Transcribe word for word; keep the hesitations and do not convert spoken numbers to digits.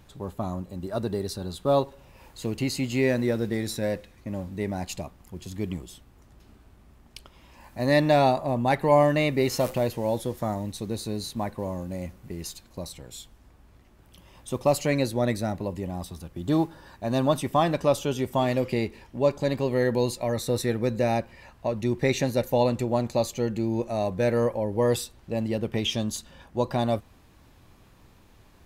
so were found in the other data set as well. So T C G A and the other data set, you know, they matched up, which is good news. And then uh, uh, microRNA based subtypes were also found. So this is microRNA based clusters. So clustering is one example of the analysis that we do. And then once you find the clusters, you find, okay, what clinical variables are associated with that? Uh, do patients that fall into one cluster do uh, better or worse than the other patients? What kind of